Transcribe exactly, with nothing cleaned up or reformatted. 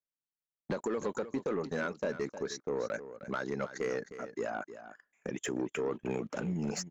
Da quello che ho capito l'ordinanza è del questore, immagino che abbia ricevuto ordini dal ministero.